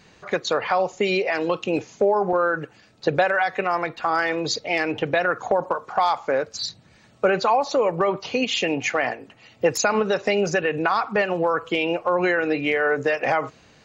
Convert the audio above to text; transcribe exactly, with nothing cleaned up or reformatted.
Markets are healthy and looking forward to better economic times and to better corporate profits. But it's also a rotation trend. It's some of the things that had not been working earlier in the year that have